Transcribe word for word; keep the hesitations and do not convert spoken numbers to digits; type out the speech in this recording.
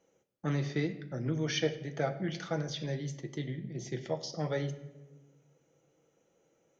En effet, un nouveau chef d'État ultranationaliste est élu et ses forces envahissent.